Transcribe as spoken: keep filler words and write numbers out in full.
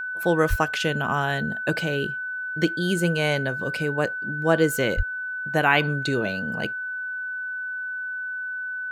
full reflection on, okay, the easing in of, okay, what what is it that I'm doing? Like,